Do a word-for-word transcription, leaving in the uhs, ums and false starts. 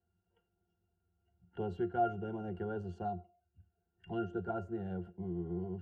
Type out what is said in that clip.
To svi kažu da ima neke veze sa onim što je kasnije